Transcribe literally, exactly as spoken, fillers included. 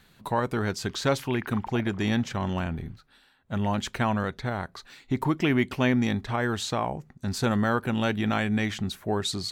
MacArthur had successfully completed the Inchon landings and launched counterattacks. He quickly reclaimed the entire South and sent American-led United Nations forces